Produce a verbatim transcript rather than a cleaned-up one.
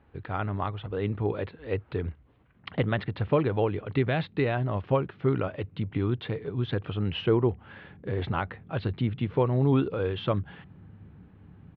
Karen og Markus har været inde på, at, at, at man skal tage folk alvorligt. Og det værste, det er, når folk føler, at de bliver udtaget, udsat for sådan en pseudo-snak. Altså, de, de får nogen ud, øh, som